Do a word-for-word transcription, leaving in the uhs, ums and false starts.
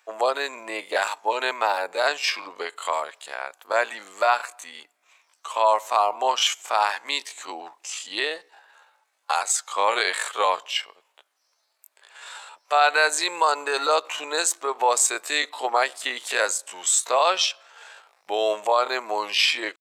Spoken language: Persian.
عنوان نگهبان معدن شروع به کار کرد، ولی وقتی کارفرماش فهمید که او کیه از کار اخراج شد. بعد از این ماندلا تونست به واسطه کمک یکی از دوستاش به عنوان منشی